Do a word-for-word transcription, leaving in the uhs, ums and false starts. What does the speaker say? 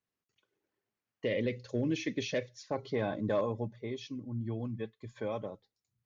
Der elektronische Geschäftsverkehr in der Europäischen Union wird gefördert.